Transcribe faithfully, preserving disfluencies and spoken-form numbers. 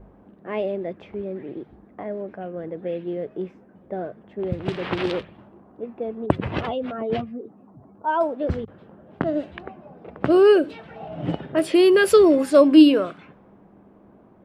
I am the children. I will cover the video. Is the children in the video? Look at me. I my lovely. Oh, look me. 嗯，而且那是无手臂嘛。